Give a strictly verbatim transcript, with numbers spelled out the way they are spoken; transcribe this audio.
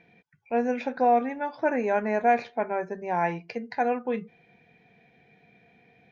Roedd yn rhagori mewn chwaraeon eraill pan oedd yn iau, cyn canolbwyntio ar y gêm.